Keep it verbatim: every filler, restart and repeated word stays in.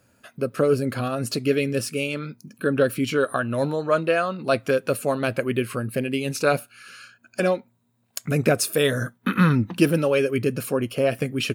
the pros and cons to giving this game, Grimdark Future, our normal rundown, like the, the format that we did for Infinity and stuff. I don't think that's fair. Given the way that we did the forty K, I think we should